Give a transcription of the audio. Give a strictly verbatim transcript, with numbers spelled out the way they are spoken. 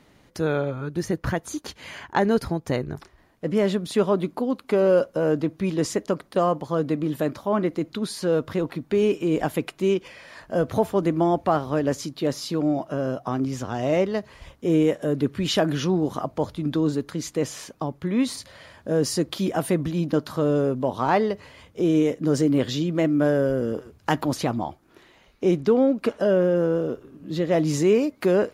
euh, de cette pratique à notre antenne? Eh bien, je me suis rendu compte que euh, depuis le sept octobre deux mille vingt-trois, on était tous euh, préoccupés et affectés euh, profondément par euh, la situation euh, en Israël. Et euh, depuis, chaque jour apporte une dose de tristesse en plus, euh, ce qui affaiblit notre morale et nos énergies, même euh, inconsciemment. Et donc, euh, j'ai réalisé que